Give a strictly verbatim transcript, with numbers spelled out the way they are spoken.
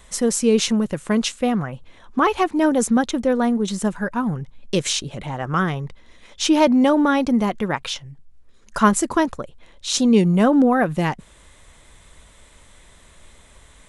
association with a French family, might have known as much of their language as of her own, if she had had a mind. She had no mind in that direction. Consequently, she knew no more of that